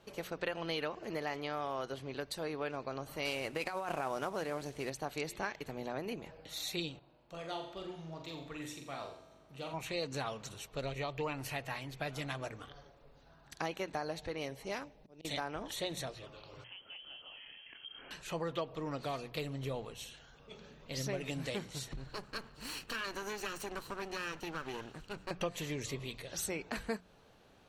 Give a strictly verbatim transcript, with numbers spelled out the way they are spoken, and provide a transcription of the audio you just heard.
que fue pregonero en el año dos mil ocho y bueno, conoce de cabo a rabo, ¿no? Podríamos decir, esta fiesta i també la vendimia. Sí, però per un motiu principal. Jo no sé els altres, però jo durant set anys vaig anar a Vermà. Ai, què tal l'experiència? Bonita, no? Sense el joc. Sobretot per una cosa, que érem joves. Eren sí. Mercantells. Claro, entonces ya siendo joven ya te iba bien. Tot se justifica. Sí.